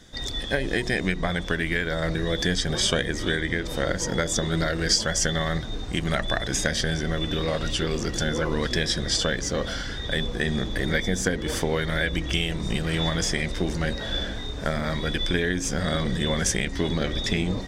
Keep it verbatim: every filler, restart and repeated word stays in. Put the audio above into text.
I, I think we're batting pretty good. Um, the rotation, the straight is really good for us, and that's something that we're stressing on. Even at practice sessions, you know, we do a lot of drills in terms of rotation and straight. So, I, and, and like I said before, you know, every game, you know, you want to see improvement um, of the players. Um, you want to see improvement of the team.